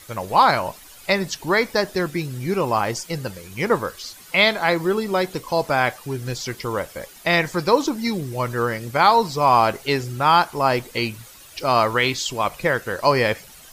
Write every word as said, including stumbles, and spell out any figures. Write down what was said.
in a while, and it's great that they're being utilized in the main universe. And I really like the callback with Mister Terrific. And for those of you wondering, Val Zod is not like a uh, race swap character. Oh yeah, if,